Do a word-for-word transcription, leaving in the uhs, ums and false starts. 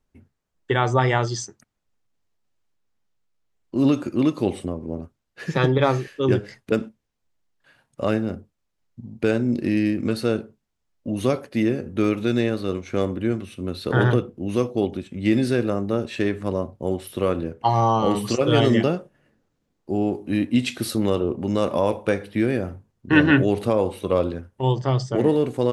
Biraz daha yazcısın. Ilık, ılık olsun abi bana. Sen biraz Ya ılık. ben aynen. Ben e, mesela uzak diye dörde ne yazarım şu an biliyor musun mesela? O da Aha. uzak olduğu için. Yeni Zelanda şey falan Avustralya. Aa, Avustralya'nın Avustralya. da o e, iç kısımları bunlar Outback diyor ya. Hı Yani hı. Orta Avustralya. Olta Avustralya. Oraları falan